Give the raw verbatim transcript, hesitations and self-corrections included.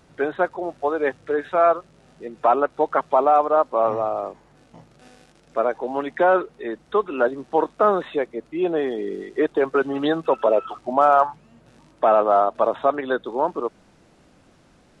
pensar cómo poder expresar en pala, pocas palabras para, para comunicar eh, toda la importancia que tiene este emprendimiento para Tucumán, para la, para San Miguel de Tucumán, pero